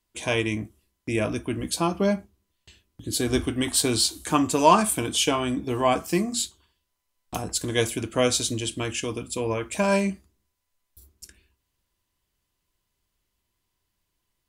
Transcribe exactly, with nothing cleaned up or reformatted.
locating the uh, Liquid Mix hardware. You can see Liquid Mix has come to life and it's showing the right things. Uh, it's going to go through the process and just make sure that it's all okay.